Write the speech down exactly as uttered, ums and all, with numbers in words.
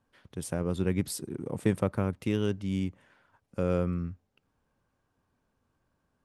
Deshalb, also da gibt es auf jeden Fall Charaktere, die ähm,